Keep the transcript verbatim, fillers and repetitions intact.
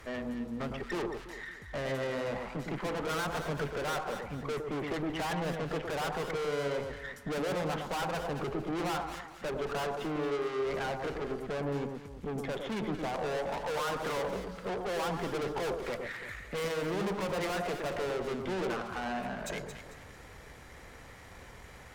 eh, non c'è più. Eh, il tifoso granata ha sempre sperato, in questi sedici anni ha sempre sperato che, di avere una squadra competitiva per giocarci altre posizioni in classifica o, o, altro, o, o anche delle coppe. E l'unico ad arrivarci è stato Ventura. Eh, sì.